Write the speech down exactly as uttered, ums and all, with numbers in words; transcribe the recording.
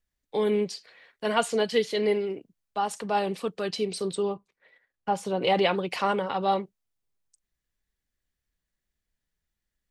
Und dann hast du natürlich in den Basketball und Footballteams und so hast du dann eher die Amerikaner, aber